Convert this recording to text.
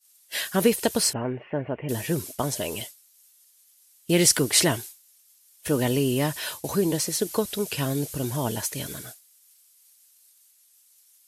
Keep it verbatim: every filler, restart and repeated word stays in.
Han viftar på svansen så att hela rumpan svänger. Är det skuggslam? Frågar Lea och skyndar sig så gott hon kan på de hala stenarna.